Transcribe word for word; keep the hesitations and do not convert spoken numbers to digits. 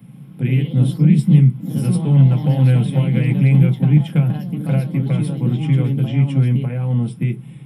prijetno s koristnim, zastonj napolnijo svojega jeklenega količka, hkrati pa sporočijo tržiču in pa javnosti,